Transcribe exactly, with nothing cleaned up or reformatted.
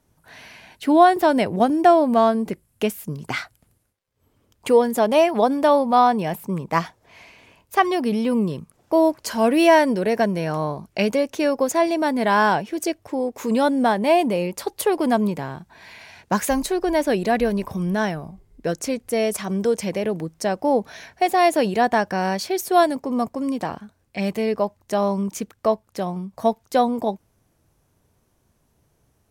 조원선의 원더우먼 듣겠습니다. 조원선의 원더우먼이었습니다. 삼육일육 님, 꼭 절 위한 노래 같네요. 애들 키우고 살림하느라 휴직 후 구 년 만에 내일 첫 출근합니다. 막상 출근해서 일하려니 겁나요. 며칠째 잠도 제대로 못 자고 회사에서 일하다가 실수하는 꿈만 꿉니다. 애들 걱정, 집 걱정, 걱정, 걱정.